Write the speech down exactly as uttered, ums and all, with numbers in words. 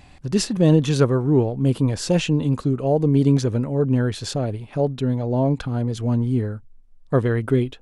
The disadvantages of a rule making a session include all the meetings of an ordinary society held during a long time as one year are very great.